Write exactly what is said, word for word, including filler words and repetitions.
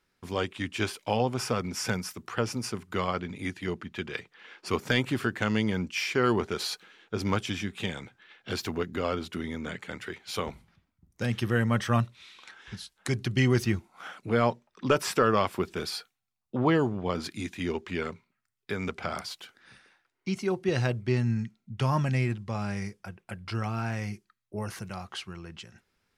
like you just all of a sudden sense the presence of God in Ethiopia today. So thank you for coming, and share with us as much as you can as to what God is doing in that country. So thank you very much, Ron. It's good to be with you. Well, let's start off with this. Where was Ethiopia in the past? Ethiopia had been dominated by a, a dry Orthodox religion.